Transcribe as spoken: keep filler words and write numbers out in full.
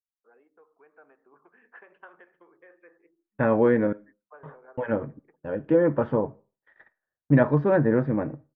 Doradito, cuéntame tú, cuéntame tú ese. Ah, bueno, ¿Cuál drogado? bueno, a ver, ¿qué me pasó? Mira, justo la anterior semana.